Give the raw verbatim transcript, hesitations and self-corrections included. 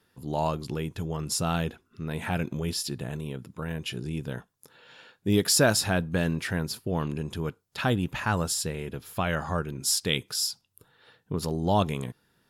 logs laid to one side, and they hadn't wasted any of the branches either. The excess had been transformed into a tidy palisade of fire-hardened stakes. It was a logging